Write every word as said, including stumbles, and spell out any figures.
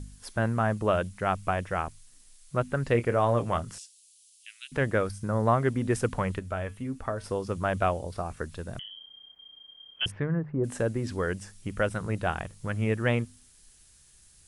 Spend my blood drop by drop. Let them take it all at once, and let their ghosts no longer be disappointed by a few parcels of my bowels offered to them." As soon as he had said these words, he presently died, when he had reigned